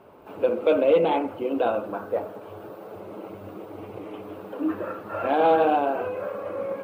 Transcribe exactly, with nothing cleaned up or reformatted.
đừng có nể nang chuyện đời mà kìa. À,